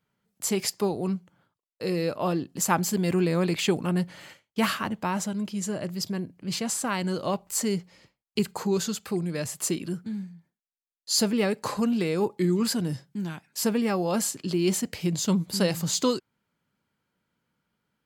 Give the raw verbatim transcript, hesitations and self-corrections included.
tekstbogen, øh, og samtidig med, at du laver lektionerne. Jeg har det bare sådan, Kisser, at hvis, man, hvis jeg signede op til et kursus på universitetet, mm. så vil jeg jo ikke kun lave øvelserne. Nej. Så vil jeg jo også læse pensum, mm. så jeg forstod